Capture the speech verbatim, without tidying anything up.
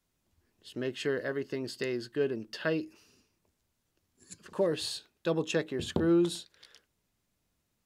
Just make sure everything stays good and tight. Of course, double check your screws.